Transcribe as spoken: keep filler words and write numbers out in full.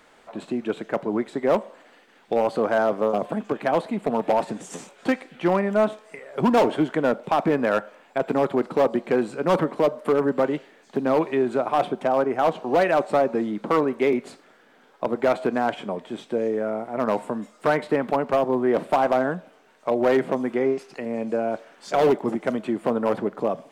to Steve just a couple of weeks ago. We'll also have uh, Frank Burkowski, former Boston Celtic, joining us. Who knows who's going to pop in there at the Northwood Club, because a Northwood Club, for everybody to know, is a hospitality house right outside the pearly gates of Augusta National. Just a, uh, I don't know, from Frank's standpoint, probably a five iron away from the gates, and uh, all week we'll be coming to you from the Northwood Club.